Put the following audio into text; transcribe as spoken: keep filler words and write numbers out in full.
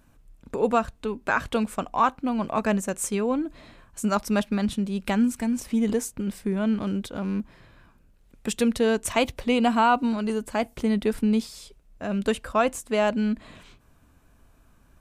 Beobachtung, Beachtung von Ordnung und Organisation. Das sind auch zum Beispiel Menschen, die ganz, ganz viele Listen führen und ähm, bestimmte Zeitpläne haben und diese Zeitpläne dürfen nicht ähm, durchkreuzt werden.